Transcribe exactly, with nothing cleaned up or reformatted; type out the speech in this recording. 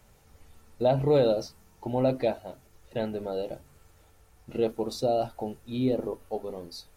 Las ruedas, como la caja, eran de madera, reforzadas con hierro o bronce.